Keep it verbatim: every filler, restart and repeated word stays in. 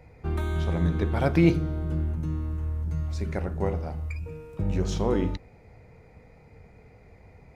solamente para ti. Así que recuerda, yo soy